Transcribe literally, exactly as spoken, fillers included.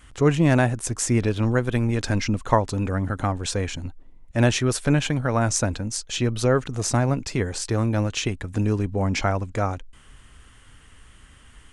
Georgiana had succeeded in riveting the attention of Carlton during her conversation, and as she was finishing her last sentence, she observed the silent tear stealing down the cheek of the newly born child of God.